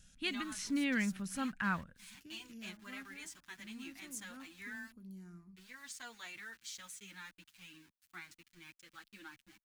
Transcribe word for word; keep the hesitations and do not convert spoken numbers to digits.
He had been sneering for some hours. And, and whatever it is, he'll plant that in you. And so a year, a year or so later, Chelsea and I became friends. We connected like you and I connected.